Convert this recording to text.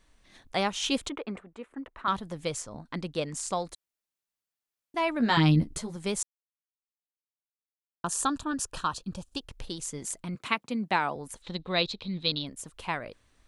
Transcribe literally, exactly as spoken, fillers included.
They are shifted into a different part of the vessel and again salted. They remain till the vessel are sometimes cut into thick pieces and packed in barrels for the greater convenience of carriage.